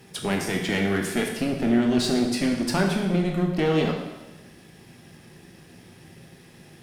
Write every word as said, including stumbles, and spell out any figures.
It's Wednesday, January fifteenth, and you're listening to the Times U Media Group Daily.